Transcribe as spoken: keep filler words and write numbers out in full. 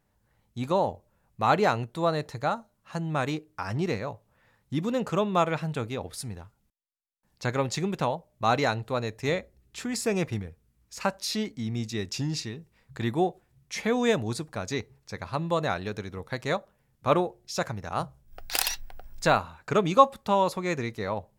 이거 마리 앙뚜아네트가 한 말이 아니래요. 이분은 그런 말을 한 적이 없습니다. 자, 그럼 지금부터 마리 앙뚜아네트의 출생의 비밀, 사치 이미지의 진실, 그리고 최후의 모습까지 제가 한 번에 알려드리도록 할게요. 바로 시작합니다. 자, 그럼 이것부터 소개해 드릴게요.